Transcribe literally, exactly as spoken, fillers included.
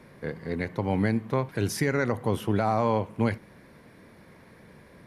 en estos momentos, el cierre de los consulados nuestros